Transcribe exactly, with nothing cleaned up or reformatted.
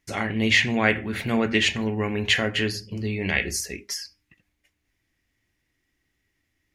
are nationwide with no additional roaming charges in the United States.